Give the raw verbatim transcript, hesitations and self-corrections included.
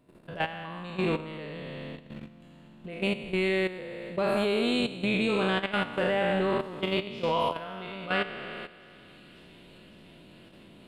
लेकिन बस यही वीडियो बनाने का मकसद है, लोग शो ऑफ